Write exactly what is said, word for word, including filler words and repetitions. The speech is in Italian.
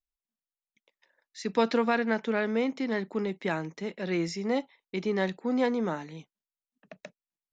Si può trovare naturalmente in alcune piante, resine ed in alcuni animali.